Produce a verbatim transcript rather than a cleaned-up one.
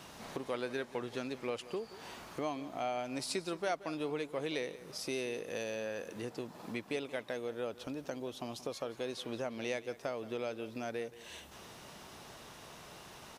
college रे पढ़ुचंदी plus two एवं निश्चित रूपे आपण जो भली कहले सी जेहेतु बीपीएल कैटेगरी अच्छी समस्त सरकारी सुविधा मिलिया कथा उज्ज्वला योजना रे